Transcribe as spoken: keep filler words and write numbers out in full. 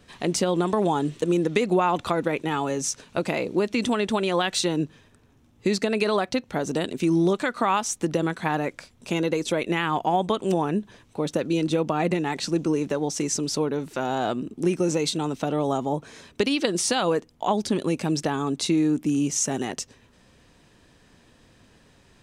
until, number one, I mean, the big wild card right now is, okay, with the twenty twenty election, who's going to get elected president? If you look across the Democratic candidates right now, all but one, of course, that being Joe Biden, actually believe that we'll see some sort of um, legalization on the federal level. But even so, it ultimately comes down to the Senate.